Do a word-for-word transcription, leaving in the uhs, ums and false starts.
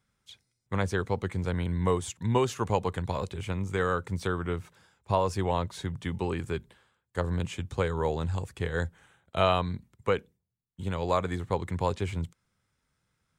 When I say Republicans, I mean most most Republican politicians. There are conservative policy wonks who do believe that government should play a role in health care. Um, but, you know, a lot of these Republican politicians